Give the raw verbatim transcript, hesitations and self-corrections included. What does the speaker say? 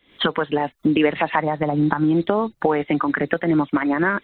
So, pues las diversas áreas del ayuntamiento, pues en concreto tenemos mañana